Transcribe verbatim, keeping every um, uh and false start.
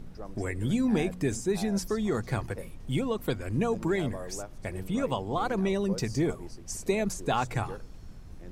When you make decisions for your company, you look for the no-brainers. And if you have a lot of mailing to do, Stamps dot com